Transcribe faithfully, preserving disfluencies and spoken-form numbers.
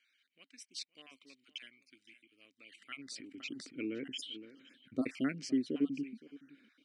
What is the sparkle of the gem to thee without thy fancy, which is alert? Thy fancy is only